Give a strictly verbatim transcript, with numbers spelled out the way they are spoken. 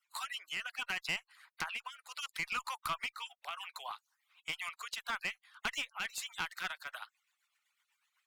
ᱠᱷᱚᱱᱤᱧ ᱧᱮᱞ ᱟᱠᱟᱫᱟ ᱡᱮ ᱛᱟᱞᱤᱵᱟᱱ ᱠᱚᱫᱚ ᱛᱤᱨᱞᱟᱹ ᱠᱚ ᱠᱟᱹᱢᱤ ᱠᱚ ᱵᱟᱨᱚᱱ ᱠᱚᱣᱟ᱾ ᱤᱧ ᱩᱱᱠᱩ ᱪᱮᱛᱟᱱ ᱨᱮ ᱟᱹᱰᱤ ᱟᱹᱲᱤᱥᱤᱧ ᱟᱴᱠᱟᱨ ᱟᱠᱟᱫᱟ᱾